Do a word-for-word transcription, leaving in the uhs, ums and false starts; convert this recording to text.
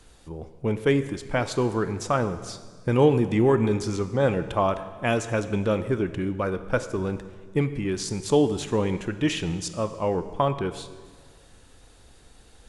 when faith is passed over in silence, and only the ordinances of men are taught, as has been done hitherto by the pestilent, impious, and soul-destroying traditions of our pontiffs,